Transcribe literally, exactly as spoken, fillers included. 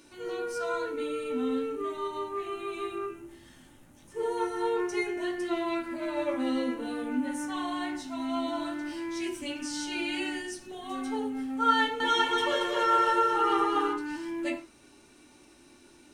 looks on me unknowing, float in the dark, her aloneness I chart. She thinks she is mortal, I'm not with her heart. The